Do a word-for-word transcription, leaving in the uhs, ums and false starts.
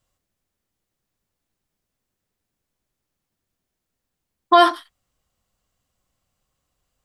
Thôi